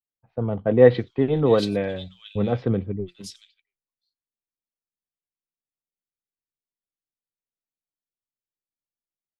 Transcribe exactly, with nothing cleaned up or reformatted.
احسن ما نخليها شيفتين ولا ونقسم الفلوس.